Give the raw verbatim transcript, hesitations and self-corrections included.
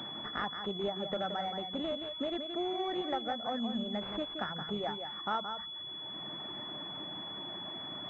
आपके लिए हथौड़ा बनाने के लिए मेरी पूरी लगन और मेहनत से काम किया। अब